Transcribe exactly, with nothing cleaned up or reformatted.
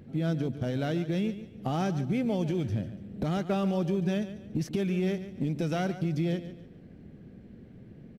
जो फैलाई गई आज भी मौजूद हैं। कहां कहां मौजूद हैं इसके लिए इंतजार कीजिए।